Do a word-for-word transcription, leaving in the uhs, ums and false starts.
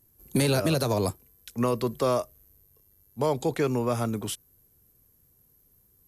Millä, millä tavalla? No tota, mä oon kokenut vähän niinku